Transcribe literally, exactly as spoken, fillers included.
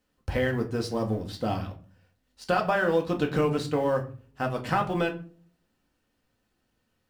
paired with this level of style. Stop by your local Tecova store, have a compliment